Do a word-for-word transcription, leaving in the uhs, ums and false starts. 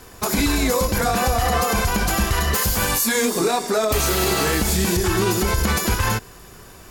Ryoka, sur la plage des îles.